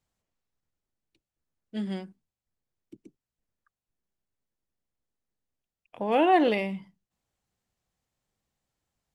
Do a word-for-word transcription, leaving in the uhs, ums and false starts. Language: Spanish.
Ujú. Órale.